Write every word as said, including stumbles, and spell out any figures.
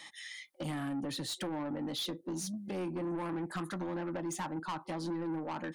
and there's a storm, and the ship is big and warm and comfortable, and everybody's having cocktails and you're in the water